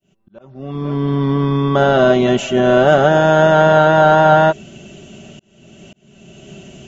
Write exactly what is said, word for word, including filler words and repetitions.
لهم ما يشاء